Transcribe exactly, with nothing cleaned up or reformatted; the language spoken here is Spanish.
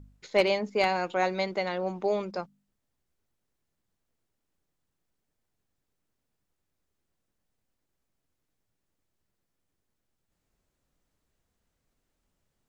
diferencia realmente en algún punto.